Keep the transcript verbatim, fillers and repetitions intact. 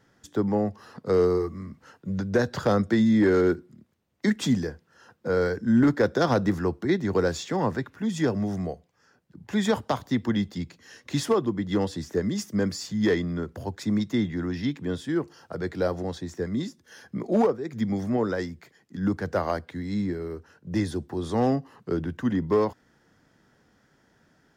justement euh, d'être un pays euh, utile. Euh, le Qatar a développé des relations avec plusieurs mouvements, plusieurs partis politiques, qui soient d'obédience islamiste, même s'il y a une proximité idéologique, bien sûr, avec l'avance islamiste, ou avec des mouvements laïques. Le Qatar a accueilli euh, des opposants euh, de tous les bords.